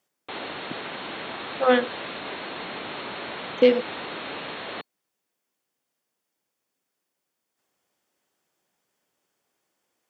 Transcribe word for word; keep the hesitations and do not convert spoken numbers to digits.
Ouais. C'est v